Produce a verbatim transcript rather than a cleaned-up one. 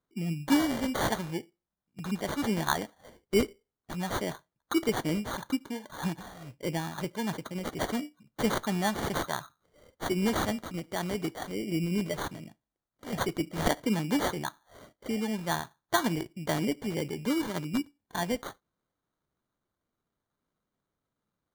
mon deuxième cerveau, d'une façon générale, et je m'insère tout est fait, surtout pour eh bien, répondre à cette fameuse question, qu'est-ce qu'on a ce soir? C'est Notion qui me permet de créer les menus de la semaine. Et c'est exactement de cela que l'on va parler dans l'épisode d'aujourd'hui avec